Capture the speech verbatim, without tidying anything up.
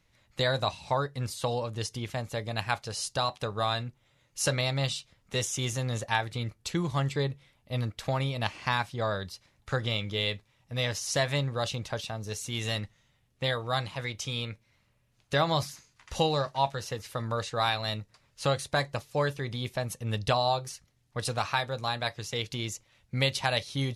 They're the heart and soul of this defense. They're going to have to stop the run. Sammamish this season is averaging two hundred twenty and a half yards per game, Gabe. And they have seven rushing touchdowns this season. They're a run-heavy team. They're almost polar opposites from Mercer Island. So expect the four three defense and the Dogs, which are the hybrid linebacker safeties. Mitch had a huge